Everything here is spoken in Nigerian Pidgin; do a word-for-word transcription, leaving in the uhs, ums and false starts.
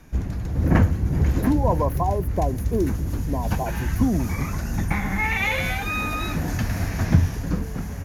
two over five times eight na thirty-two.